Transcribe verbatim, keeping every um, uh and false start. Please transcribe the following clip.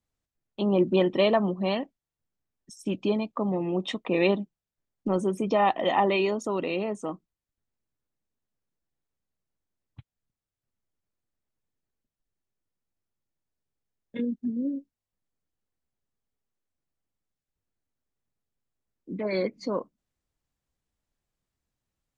en el vientre de la mujer sí tiene como mucho que ver. No sé si ya ha leído sobre eso. Ujú. De hecho,